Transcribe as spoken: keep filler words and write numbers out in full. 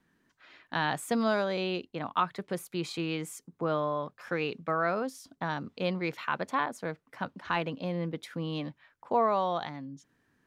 Uh, similarly, you know, octopus species will create burrows um, in reef habitat, sort of com- hiding in and between coral and